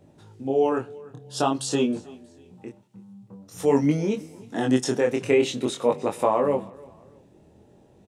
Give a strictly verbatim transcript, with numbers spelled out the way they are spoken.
more something it, for me, and it's a dedication to Scott LaFaro.